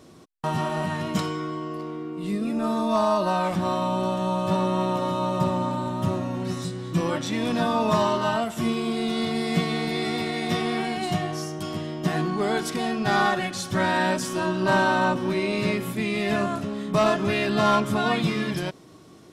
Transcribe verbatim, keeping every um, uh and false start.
You know all our hopes, Lord, you know all our fears, and words cannot express the love we feel, but we long for you to